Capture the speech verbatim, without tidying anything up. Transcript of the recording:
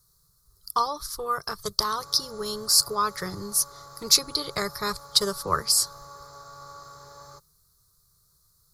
All four of the Daleki Wing squadrons contributed aircraft to the force.